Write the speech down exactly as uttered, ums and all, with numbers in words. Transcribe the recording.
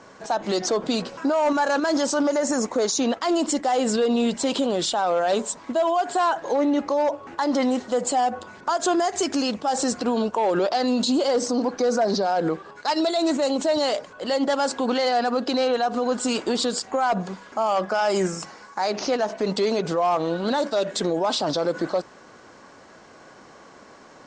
Up the topic. No, Maramanja, so this is a question. I need to guys when you're taking a shower, right? The water, when you go underneath the tap, automatically it passes through mkolo. And yes, mbukeza njalo. And melengi sengitenge lento basigugulele nabokinelo lapho ukuthi we should scrub. Oh guys, I feel I've been doing it wrong. I thought to wash njalo because